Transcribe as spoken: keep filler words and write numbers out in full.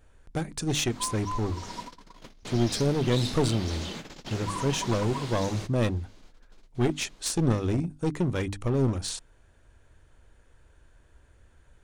Back to the ships they pulled, to return again presently with a fresh load of armed men, which, similarly, they conveyed to Palomas.